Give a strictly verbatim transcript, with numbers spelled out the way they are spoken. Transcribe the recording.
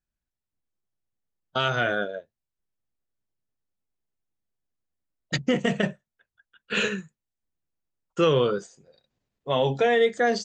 はいはいはい。そうですね。まあ、お金に関し